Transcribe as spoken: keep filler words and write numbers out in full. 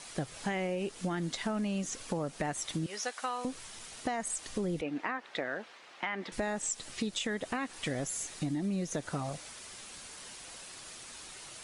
The play won Tonys for Best Musical, Best Leading Actor, and Best Featured Actress in a Musical.